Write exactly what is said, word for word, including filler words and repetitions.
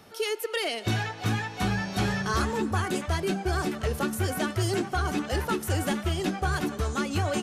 Cheți bre! Am un baritar în plac, îl fac să zac în pat, îl fac să zac în pat, numai eu îi